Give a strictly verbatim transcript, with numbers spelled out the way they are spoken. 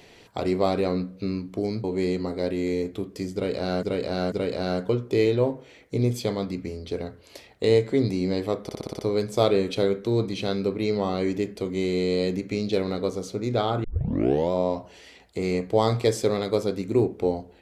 arrivare a un, un punto dove magari tutti sdrai- eh, sdrai- eh, sdrai- eh, col telo iniziamo a dipingere. E quindi mi hai fatto fatto pensare, cioè tu dicendo prima avevi detto che dipingere è una cosa solitaria, e può anche essere una cosa di gruppo.